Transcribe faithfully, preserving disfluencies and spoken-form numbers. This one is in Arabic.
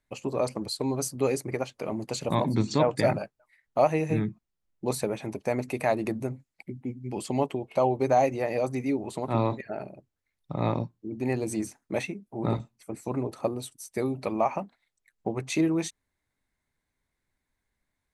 مشطوطة أصلا، بس هم بس ادوها اسم كده عشان تبقى منتشرة في اه مصر وبتاع بالظبط يعني. وسهلة. اه هي هي. مم. بص يا باشا، انت بتعمل كيك عادي جدا، بقسماط وبتاع وبيض عادي يعني، قصدي دي وبقسماط اه والدنيا، اه والدنيا لذيذة ماشي، اه وفي الفرن وتخلص وتستوي وتطلعها، وبتشيل الوش.